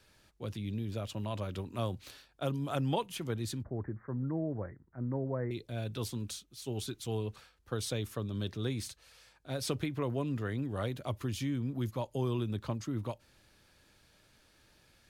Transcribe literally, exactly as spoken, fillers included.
Whether you knew that or not, I don't know. Um, and much of it is imported from Norway, and Norway uh, doesn't source its oil per se from the Middle East. Uh, so people are wondering, right, I presume we've got oil in the country, we've got